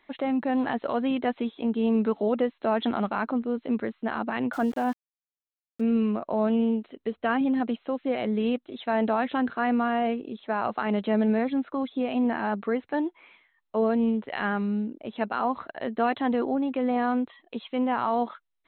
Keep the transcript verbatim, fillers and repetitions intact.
vorstellen können als Aussie, dass ich in dem Büro des deutschen Honorarkonsuls in Brisbane arbeiten konnte. Und bis dahin habe ich so viel erlebt. Ich war in Deutschland dreimal. Ich war auf einer German Immersion School hier in uh, Brisbane. Und ähm, ich habe auch Deutsch an der Uni gelernt. Ich finde auch,